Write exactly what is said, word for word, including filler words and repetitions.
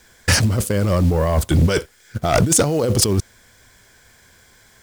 my fan on more often. But uh, this whole episode is